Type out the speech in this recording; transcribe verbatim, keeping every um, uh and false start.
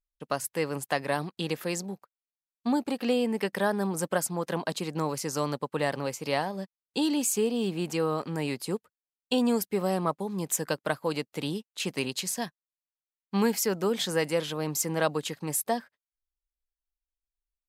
посты в Инстаграм или Фейсбук. Мы приклеены к экранам за просмотром очередного сезона популярного сериала или серии видео на YouTube и не успеваем опомниться, как проходит три-четыре часа. Мы все дольше задерживаемся на рабочих местах